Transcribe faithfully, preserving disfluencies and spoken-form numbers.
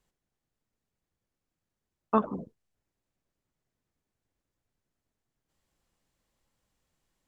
Ojo.